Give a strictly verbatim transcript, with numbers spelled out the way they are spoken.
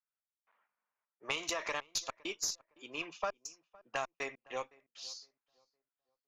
Menja crancs petits i nimfes de pèmperops.